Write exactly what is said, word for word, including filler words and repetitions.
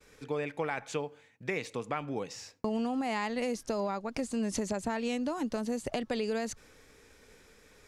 del colapso de estos bambúes. Un humedal, esto, agua que se está saliendo, entonces el peligro es